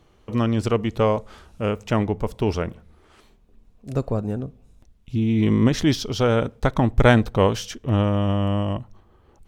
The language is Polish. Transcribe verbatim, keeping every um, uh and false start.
pewno nie zrobi to w ciągu powtórzeń. Dokładnie. No. I myślisz, że taką prędkość yy,